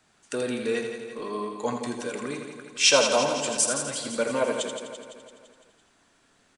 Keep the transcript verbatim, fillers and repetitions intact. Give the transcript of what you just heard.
stările uh, computerului, shutdown, ce înseamnă hibernare.